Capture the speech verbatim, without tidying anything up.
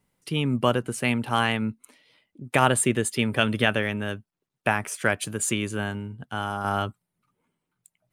team, but at the same time, got to see this team come together in the backstretch of the season. Uh,